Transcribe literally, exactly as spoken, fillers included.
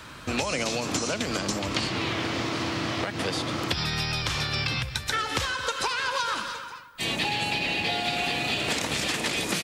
In the morning, I want what every man wants. Breakfast.